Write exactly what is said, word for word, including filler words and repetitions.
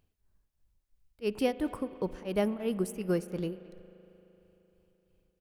তেতিয়াতো খুব ওফাইডাং মাৰি গুচি গৈছিলি